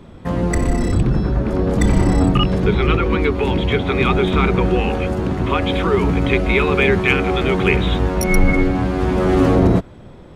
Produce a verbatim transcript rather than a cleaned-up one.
There's another wing of vaults just on the other side of the wall. Punch through and take the elevator down to the nucleus.